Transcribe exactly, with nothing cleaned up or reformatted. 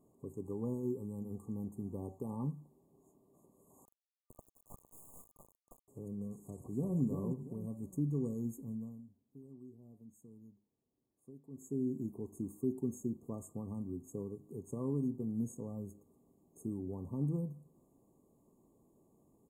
with a delay and then incrementing back down. And then at the end, though, we have the two delays, and then here we have inserted frequency equal to frequency plus one hundred. So it's already been initialized to one hundred.